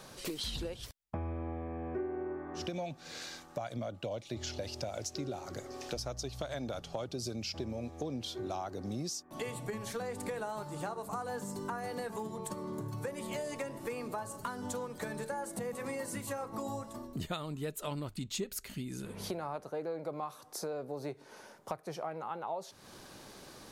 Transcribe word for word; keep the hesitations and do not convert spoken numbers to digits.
schlecht. Stimmung war immer deutlich schlechter als die Lage. Das hat sich verändert. Heute sind Stimmung und Lage mies. Ich bin schlecht gelaunt, ich habe auf alles eine Wut. Wenn ich irgendwem was antun könnte, das täte mir sicher gut. Ja, und jetzt auch noch die Chips-Krise. China hat Regeln gemacht, wo sie praktisch einen an aus